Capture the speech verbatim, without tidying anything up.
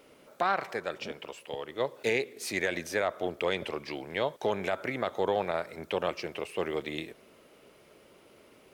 Parte dal centro storico e si realizzerà appunto entro giugno, con la prima corona intorno al centro storico di